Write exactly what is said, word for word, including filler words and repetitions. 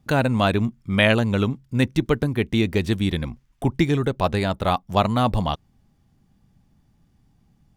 കാരന്മാരും മേളങ്ങളും നെറ്റിപ്പട്ടം കെട്ടിയ ഗജവീരനും കുട്ടികളുടെ പദയാത്ര വർണ്ണാഭമാ